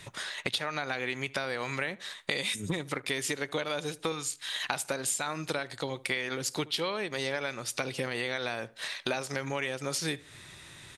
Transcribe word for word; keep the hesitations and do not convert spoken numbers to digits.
echar una lagrimita de hombre, eh, porque si recuerdas estos, hasta el soundtrack, como que lo escucho y me llega la nostalgia, me llega la, las memorias. No sé